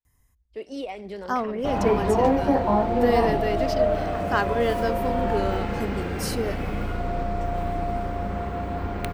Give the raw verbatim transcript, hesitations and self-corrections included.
就一眼你就能看出。啊，我也这么觉得。对对对，就是法国人的风格很明确。